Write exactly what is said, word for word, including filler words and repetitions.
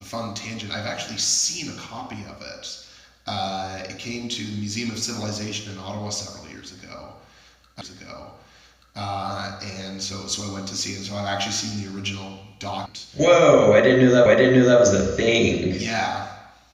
a fun tangent. I've actually seen a copy of it. Uh, it came to the Museum of Civilization in Ottawa several years ago. Years ago. Uh, and so, so I went to see it. So I've actually seen the original document. Whoa! I didn't know that. I didn't know that was a thing. Yeah.